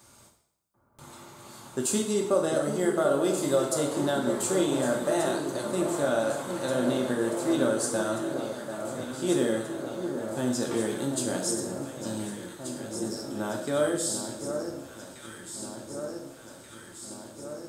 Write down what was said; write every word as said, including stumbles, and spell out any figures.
The tree people that were here about a week ago taking down the tree are back. I think uh, at our neighbor three doors down, Peter finds it very interesting. And his binoculars.